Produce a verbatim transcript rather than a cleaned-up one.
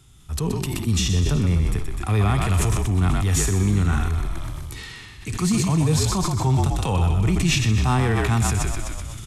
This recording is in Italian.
che incidentalmente aveva anche la fortuna di essere un milionario. E così Oliver Scott contattò la British Empire Cancer